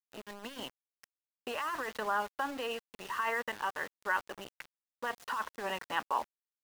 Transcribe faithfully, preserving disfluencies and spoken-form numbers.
even mean? The average allows some days to be higher than others throughout the week. Let's talk through an example.